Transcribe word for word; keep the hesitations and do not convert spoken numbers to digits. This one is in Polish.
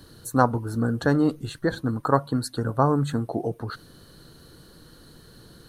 "Znabóg zmęczenie i śpiesznym krokiem skierowałem się ku opuszczeniu."